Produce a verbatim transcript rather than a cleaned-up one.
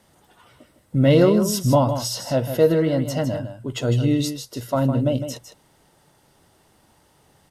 Males moths have feathery antennae which are used to find a mate.